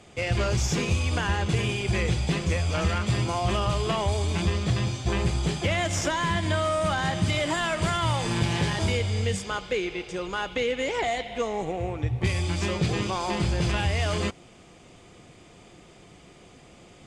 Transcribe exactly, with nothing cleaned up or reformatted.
Ever see my baby? Tell her I'm all alone. Yes, I know I did her wrong, and I didn't miss my baby till my baby had gone. It'd been so long since I held her.